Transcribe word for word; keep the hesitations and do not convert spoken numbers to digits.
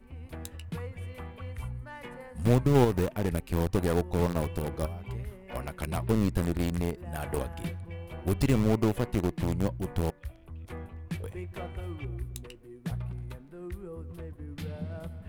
Mundu wothe ari na kihoto gia gukorwo na utonga wake ona kana unyitaniri-ini na andu angi. Gutire mundu ubati gutunywo utonga.